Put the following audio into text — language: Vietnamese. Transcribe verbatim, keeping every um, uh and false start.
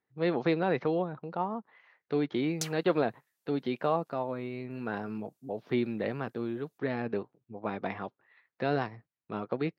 Mấy bộ phim đó thì thua, không có. Tôi chỉ nói chung là tôi chỉ có coi mà một bộ phim để mà tôi rút ra được một vài bài học, đó là mà có biết